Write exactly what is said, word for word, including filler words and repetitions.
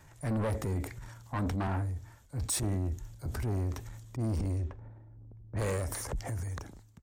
enwedig, ond mae y tŷ, y pryd, dihyd, beth hefyd.